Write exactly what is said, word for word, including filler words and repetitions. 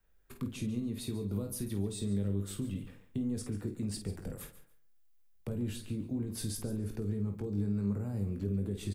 В подчинении всего двадцать восемь мировых судей и несколько инспекторов. Парижские улицы стали в то время подлинным раем для многочисленных